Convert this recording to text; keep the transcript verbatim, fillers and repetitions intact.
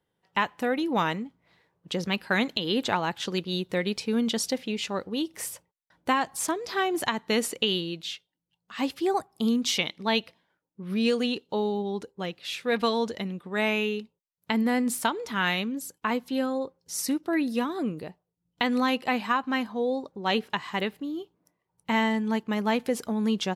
At thirty-one, which is my current age, I'll actually be thirty-two in just a few short weeks, that sometimes at this age, I feel ancient, like really old, like shriveled and gray. And then sometimes I feel super young and like I have my whole life ahead of me and like my life is only just